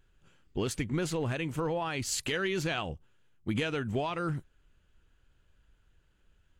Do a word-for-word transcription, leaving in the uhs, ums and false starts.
Ballistic missile heading for Hawaii. Scary as hell. We gathered water